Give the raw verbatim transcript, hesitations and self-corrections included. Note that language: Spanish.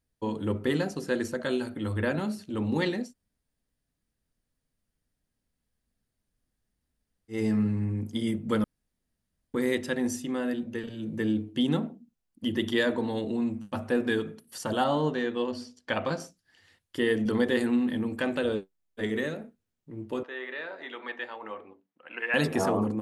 Lo, lo pelas, o sea, le sacas las- los granos, lo mueles em, y bueno, puedes echar encima del, del, del pino y te queda como un pastel de, salado de dos capas que lo metes en un, en un cántaro de, de greda, un pote de greda y lo metes a un horno. Lo ideal es que sea un horno